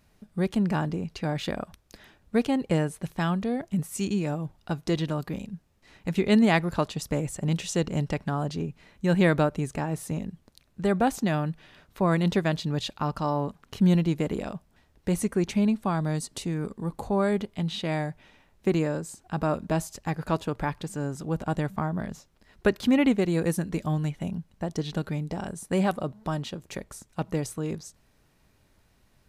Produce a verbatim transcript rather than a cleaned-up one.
Riken Gandhi to our show. Riken is the founder and C E O of Digital Green. If you're in the agriculture space and interested in technology, you'll hear about these guys soon. They're best known for an intervention which I'll call community video, basically training farmers to record and share videos about best agricultural practices with other farmers. But community video isn't the only thing that Digital Green does. They have a bunch of tricks up their sleeves.